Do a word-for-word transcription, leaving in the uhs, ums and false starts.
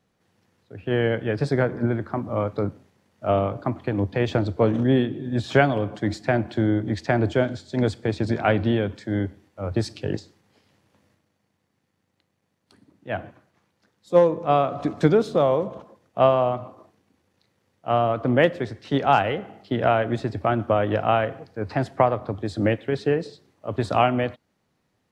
So here, yeah, this is a little com uh, the uh, complicated notations, but we, it's general to extend to extend the single species idea to uh, this case. Yeah. So uh, to, to do so, uh, uh, the matrix Ti, Ti, which is defined by yeah, I, the tensor product of these matrices of this R matrix.